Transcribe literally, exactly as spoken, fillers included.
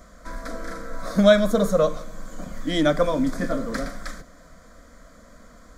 お前もそろそろいい仲間を見つけたらどうだ。